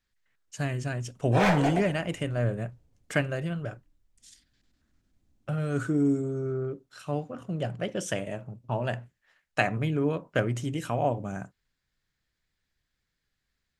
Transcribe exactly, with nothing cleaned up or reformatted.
ใช่ใช่ผมว่ามันมีเรื่อยๆนะไอเทรนด์อะไรแบบเนี้ยเทรนด์อะไรที่มันแบบเออคือเขาก็คงอยากได้กระแสของเขาแหละแต่ไม่รู้ว่าแต่วิธีที่เขาออกมา